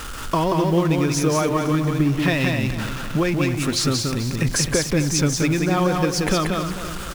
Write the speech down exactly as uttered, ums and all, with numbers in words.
All the morning as though I were going to be hanged, waiting for something, expecting something, and now it has come.